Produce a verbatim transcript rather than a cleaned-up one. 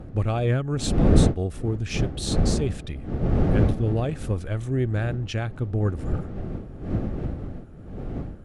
but I am responsible for the ship's safety and the life of every man-jack aboard of her.